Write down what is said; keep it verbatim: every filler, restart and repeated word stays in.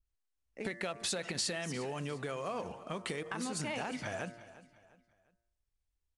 Pick up Second Samuel and you'll go, oh, okay, this isn't that bad.